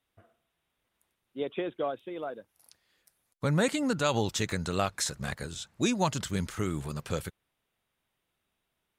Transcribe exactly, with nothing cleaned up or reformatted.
Yeah, cheers, guys. See you later. When making the double chicken deluxe at Macca's, we wanted to improve on the perfect